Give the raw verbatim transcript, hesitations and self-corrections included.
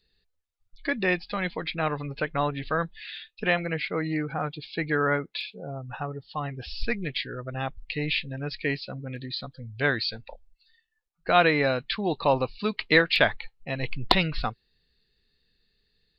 Good day, it's Tony Fortunato from the technology firm. Today I'm going to show you how to figure out um, how to find the signature of an application. In this case I'm going to do something very simple. I've got a uh, tool called the Fluke Air Check, and it can ping something.